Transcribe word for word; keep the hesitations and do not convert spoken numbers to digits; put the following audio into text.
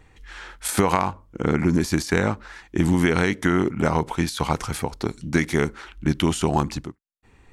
fera euh, le nécessaire et vous verrez que la reprise sera très forte dès que les taux seront un petit peu.